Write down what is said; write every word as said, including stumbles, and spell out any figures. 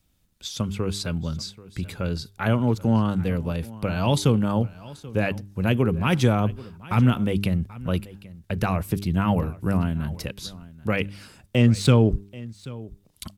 some sort of semblance, because I don't know what's going on in their life, but I also know that when I go to my job, I'm not making like a dollar fifty an hour relying on tips, right? And so